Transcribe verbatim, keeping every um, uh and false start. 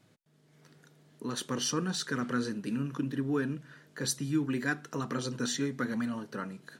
Les persones que representin un contribuent que estigui obligat a la presentació i pagament electrònic.